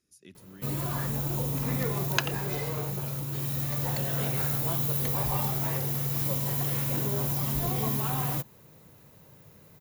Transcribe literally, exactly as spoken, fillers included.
It's really